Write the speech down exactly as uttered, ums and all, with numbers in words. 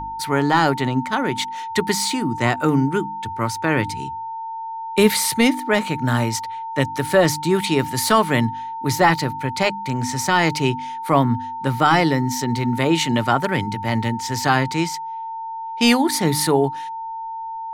were allowed and encouraged to pursue their own route to prosperity. If Smith recognized that the first duty of the sovereign was that of protecting society from the violence and invasion of other independent societies, he also saw